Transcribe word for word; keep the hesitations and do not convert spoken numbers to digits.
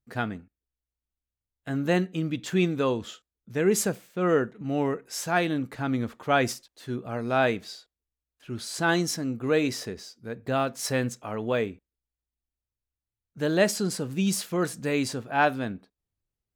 coming. And then in between those, there is a third, more silent coming of Christ to our lives through signs and graces that God sends our way. The lessons of these first days of Advent